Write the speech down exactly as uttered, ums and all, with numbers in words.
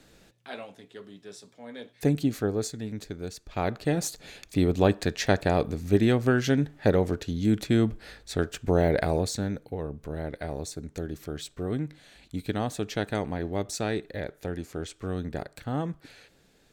I don't think you'll be disappointed. Thank you for listening to this podcast. If you would like to check out the video version, head over to YouTube, search Brad Allison or Brad Allison thirty-first Brewing. You can also check out my website at thirty first brewing dot com.